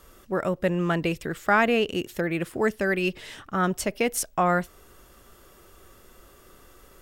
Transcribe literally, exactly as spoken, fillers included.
We're open Monday through Friday, eight thirty to four thirty. Um, tickets are